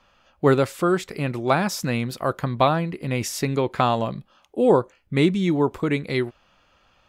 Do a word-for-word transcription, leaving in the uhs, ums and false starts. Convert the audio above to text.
where the first and last names are combined in a single column. Or maybe you were putting a